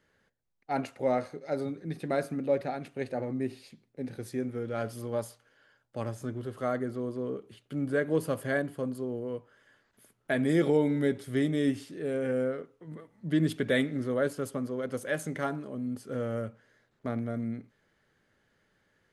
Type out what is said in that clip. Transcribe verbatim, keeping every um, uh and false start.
Ansprach, also nicht die meisten Leute anspricht, aber mich interessieren würde. Also sowas, boah, das ist eine gute Frage. So, so, ich bin ein sehr großer Fan von so Ernährung mit wenig, äh, wenig Bedenken, so weißt du, dass man so etwas essen kann und äh, man dann